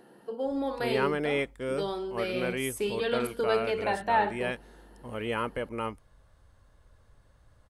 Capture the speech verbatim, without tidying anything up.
Hubo un तो यहाँ मैंने momento एक ordinary donde sí yo hotel los का tuve que एड्रेस डाल दिया tratar है और यहाँ पे अपना